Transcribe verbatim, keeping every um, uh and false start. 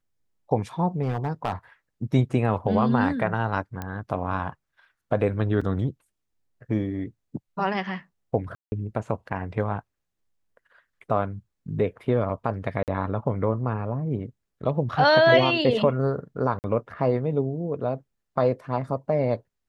ผมชอบแมวมากกว่าจริงๆอะผอืมว่าหมาก็น่ามรักนะแต่ว่าประเด็นมันอยู่ตรงนี้คือเพราะอะไรคะผมเคยมีประสบการณ์ที่ว่าตอนเด็กที่แบบว่าปั่นจักรยานแล้วผมโดนหมาไล่แล้วผมขัเอ้บจักรยายนไปชนหลังรถใครไม่รู้แล้วไฟท้ายเขาแตก